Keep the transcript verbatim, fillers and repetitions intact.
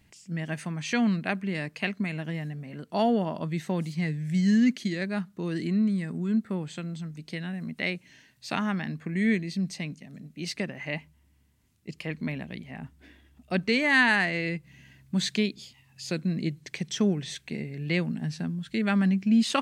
med reformationen, der bliver kalkmalerierne malet over, og vi får de her hvide kirker, både indeni og udenpå, sådan som vi kender dem i dag. Så har man på Lyø ligesom tænkt, jamen vi skal da have et kalkmaleri her. Og det er øh, måske sådan et katolsk øh, levn. Altså måske var man ikke lige så